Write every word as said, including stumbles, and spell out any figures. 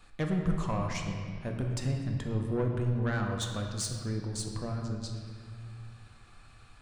Every precaution had been taken to avoid being roused by disagreeable surprises.